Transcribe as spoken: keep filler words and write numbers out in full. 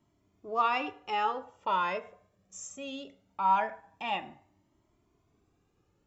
Y L five C R M.